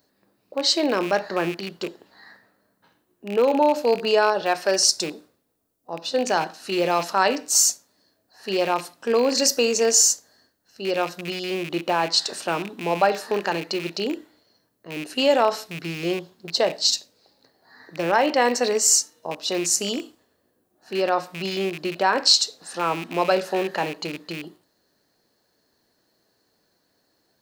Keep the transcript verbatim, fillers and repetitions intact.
Question number twenty-two. Nomophobia refers to. Options are fear of heights, fear of closed spaces, fear of being detached from mobile phone connectivity, and fear of being judged. The right answer is option C, fear of being detached from mobile phone connectivity.